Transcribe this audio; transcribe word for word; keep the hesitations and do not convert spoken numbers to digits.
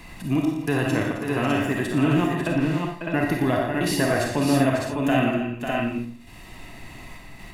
Es decir, no es una, no es una articular y se responde de una tan, tan